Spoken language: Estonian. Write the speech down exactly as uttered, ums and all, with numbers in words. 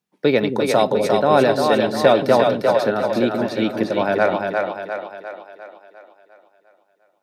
Põgenikud saabuvad Itaaliasse ning sealt jaotatakse nad liikmesriikide vahel ära.